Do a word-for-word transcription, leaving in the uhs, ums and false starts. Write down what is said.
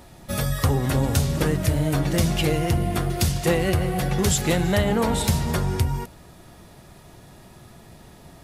¿Cómo pretenden que te busque menos?